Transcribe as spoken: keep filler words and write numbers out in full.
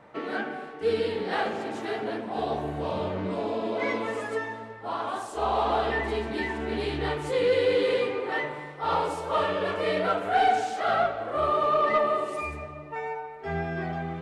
Die Lerchen schwimmen hoch vor Lust. Was sollt ich nicht mit ihnen singen, aus voller Kehle frischer Brust?